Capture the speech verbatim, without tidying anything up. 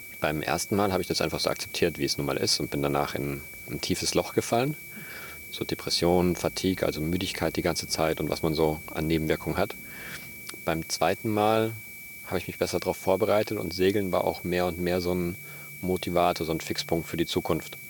Beim ersten Mal habe ich das einfach so akzeptiert, wie es nun mal ist, und bin danach in ein tiefes Loch gefallen. So Depression, Fatigue, also Müdigkeit die ganze Zeit und was man so an Nebenwirkungen hat. Beim zweiten Mal habe ich mich besser darauf vorbereitet und Segeln war auch mehr und mehr so ein Motivator, so ein Fixpunkt für die Zukunft.